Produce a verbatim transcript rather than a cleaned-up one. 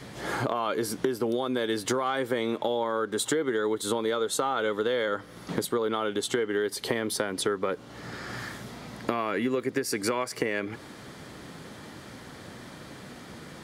uh, is, is the one that is driving our distributor, which is on the other side over there. It's really not a distributor, it's a cam sensor, but uh, you look at this exhaust cam,